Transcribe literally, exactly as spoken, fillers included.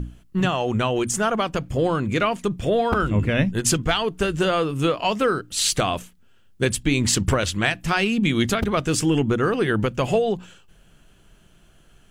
No, no, it's not about the porn. Get off the porn. Okay. It's about the, the, the other stuff that's being suppressed. Matt Taibbi, we talked about this a little bit earlier, but the whole